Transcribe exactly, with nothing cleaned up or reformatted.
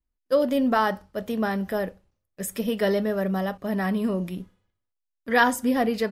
दो दिन बाद पति मानकर उसके ही गले में वरमाला पहनानी होगी। रास बिहारी जब